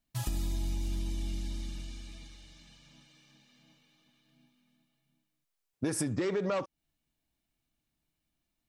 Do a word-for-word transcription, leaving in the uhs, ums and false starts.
This is David Meltzer.